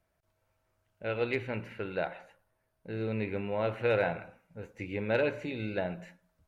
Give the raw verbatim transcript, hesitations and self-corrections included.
aɣlif n tfellaḥt d unegmu afaran d tgemra tilellant